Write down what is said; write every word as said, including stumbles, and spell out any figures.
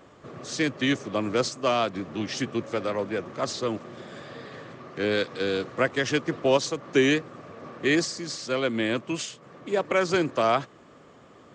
científico da universidade, do Instituto Federal de Educação, é, é, para que a gente possa ter esses elementos e apresentar